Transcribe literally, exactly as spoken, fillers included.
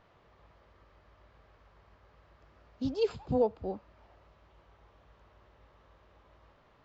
иди в попу